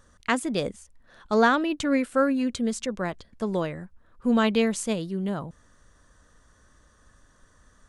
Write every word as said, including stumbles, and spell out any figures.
As it is, allow me to refer you to Mister Brett, the lawyer, whom I dare say you know."